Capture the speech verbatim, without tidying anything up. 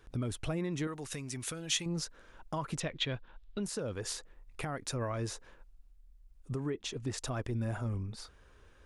The most plain and durable things in furnishings, architecture and service characterise the rich of this type in their homes.